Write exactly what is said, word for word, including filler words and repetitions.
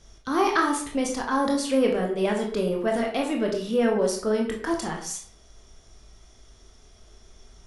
I asked Mister Aldous Raeburn the other day whether everybody here was going to cut us.